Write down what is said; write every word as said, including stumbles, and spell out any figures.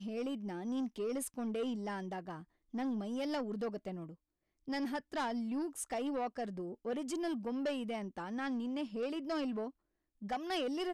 ಹೇಳಿದ್ನ ನೀನ್ ಕೇಳಿಸ್ಕೊಂಡೇ ಇಲ್ಲ ಅಂದಾಗ ನಂಗ್ ಮೈಯೆಲ್ಲ ಉರ್ದೋಗತ್ತೆ ನೋಡು. ನನ್ ಹತ್ರ ಲ್ಯೂಕ್ ಸ್ಕೈವಾಕರ್‌ದು ಒರಿಜಿನಲ್ ಗೊಂಬೆ ಇದೆ ಅಂತ ನಾನ್ ನಿನ್ನೆ ಹೇಳಿದ್ನೋ ಇಲ್ವೋ? ಗಮ್ನ ಎಲ್ಲಿರತ್ತೆ?